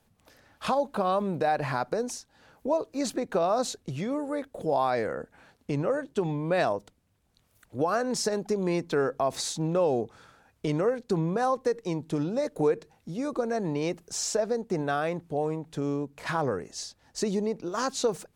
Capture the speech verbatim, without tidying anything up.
How come that happens? Well, it's because you require, in order to melt one centimeter of snow, in order to melt it into liquid, you're going to need seventy-nine point two calories. So you need lots of